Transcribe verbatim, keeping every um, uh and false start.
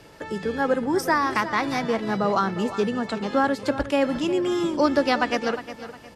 Itu nggak berbusa. Katanya biar nggak bau amis, jadi ngocoknya tuh harus cepet kayak begini nih. Untuk yang pakai telur